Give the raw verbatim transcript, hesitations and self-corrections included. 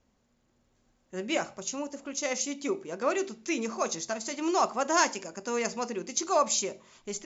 сбер, почему ты включаешь youtube? Я говорю, тут ты не хочешь, там все темно, квадратика, которую я смотрю. Ты чего вообще? Если